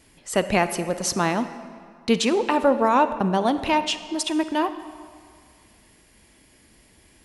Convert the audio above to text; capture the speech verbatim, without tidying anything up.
said Patsy with a smile. "Did you ever rob a melon patch, Mister McNutt?"